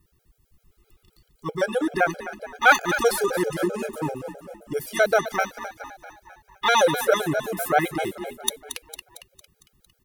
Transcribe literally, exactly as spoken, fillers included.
Obenim dan a etoso aduonu ye fiada pa a from Good Friday.